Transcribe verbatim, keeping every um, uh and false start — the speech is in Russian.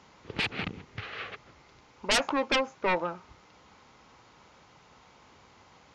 Басни Толстого.